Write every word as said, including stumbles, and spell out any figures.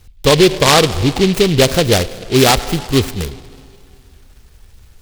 তবে তার ভ্রুকুঞ্চন দেখা যায় ওই আর্থিক প্রশ্নে।